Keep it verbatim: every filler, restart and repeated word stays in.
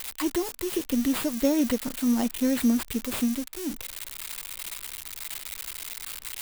I don't think it can be so very different from life here as most people seem to think.